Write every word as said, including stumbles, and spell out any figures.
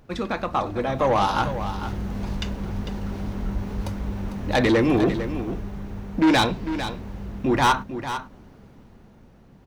ไม่ช่วยแพ็คกระเป๋าก็ได้ปะวะอ่ะเดี๋ยวเลี้ยงหมูดูหนังดูหนังหมูทะหมูทะ